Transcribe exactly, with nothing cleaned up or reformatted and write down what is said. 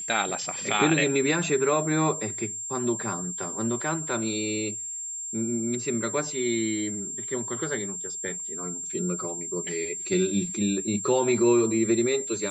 la sa E quello che fare. mi piace proprio è che quando canta, quando canta mi, mi sembra quasi, perché è un qualcosa che non ti aspetti, no? In un film comico, che, che il, il- il comico di riferimento sia